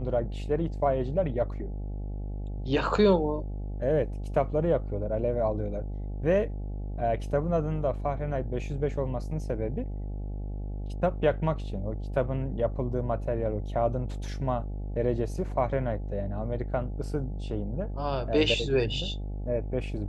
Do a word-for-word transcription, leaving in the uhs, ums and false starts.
kişileri itfaiyeciler yakıyor. Yakıyor mu? Evet, kitapları yakıyorlar, aleve alıyorlar. Ve e, kitabın adının da Fahrenheit beş yüz beş olmasının sebebi kitap yakmak için. O kitabın yapıldığı materyal, o kağıdın tutuşma derecesi Fahrenheit'te, yani Amerikan ısı şeyinde. Aa, beş yüz beş. Evet, beş yüz beş.